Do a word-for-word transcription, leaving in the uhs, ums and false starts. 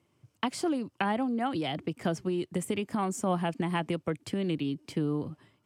Actually, I don't know yet because we, the city council has not had the opportunity to